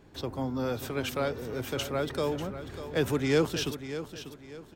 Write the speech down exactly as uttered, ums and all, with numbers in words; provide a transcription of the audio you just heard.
Zo kan uh, vers, fruit, uh, vers fruit komen. En voor de jeugd is het...